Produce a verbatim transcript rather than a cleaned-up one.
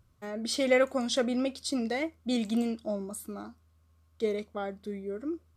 Bir şeylere konuşabilmek için de bilginin olmasına gerek var duyuyorum.